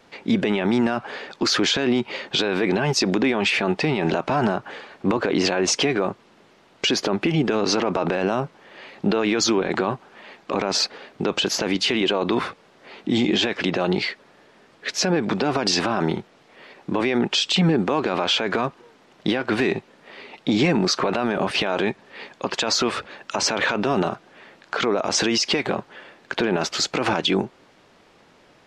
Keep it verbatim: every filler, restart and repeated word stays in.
i Beniamina usłyszeli, że wygnańcy budują świątynię dla Pana, Boga Izraelskiego, przystąpili do Zorobabela, do Jozuego oraz do przedstawicieli rodów i rzekli do nich: chcemy budować z wami, bowiem czcimy Boga waszego, jak wy, i Jemu składamy ofiary od czasów Asarhadona, króla asyryjskiego, który nas tu sprowadził.